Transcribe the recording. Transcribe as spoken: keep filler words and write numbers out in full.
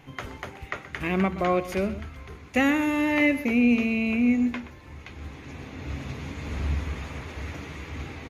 I'm about to dive in.